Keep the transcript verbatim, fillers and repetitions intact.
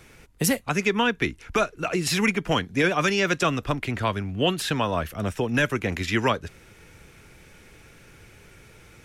Is it? I think it might be. But it's a really good point. The, I've only ever done the pumpkin carving once in my life, and I thought never again, because you're right. The